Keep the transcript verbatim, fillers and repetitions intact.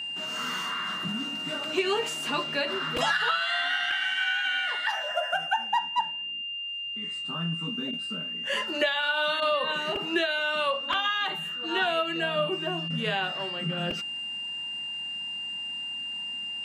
He looks so good. It's time for Bake Say. No! No! No! Ah! No, no, no! Yeah, oh my gosh.